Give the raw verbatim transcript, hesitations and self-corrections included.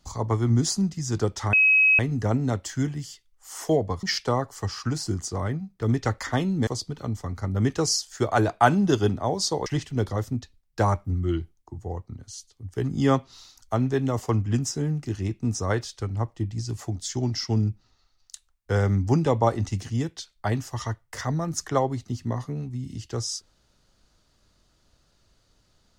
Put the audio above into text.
Aber wir müssen diese Dateien dann natürlich vorbereiten, stark verschlüsselt sein, damit da kein Mensch was mit anfangen kann, damit das für alle anderen außer euch schlicht und ergreifend Datenmüll geworden ist. Und wenn ihr Anwender von Blinzeln-Geräten seid, dann habt ihr diese Funktion schon ähm, wunderbar integriert. Einfacher kann man es, glaube ich, nicht machen, wie ich das